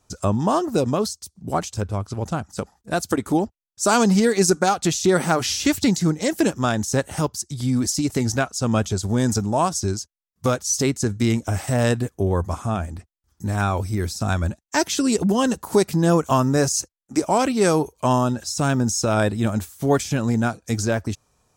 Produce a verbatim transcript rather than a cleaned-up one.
among the most watched TED Talks of all time. So that's pretty cool. Simon here is about to share how shifting to an infinite mindset helps you see things not so much as wins and losses, but states of being ahead or behind. Now, here's Simon. Actually, one quick note on this. The audio on Simon's side, you know, unfortunately not exactly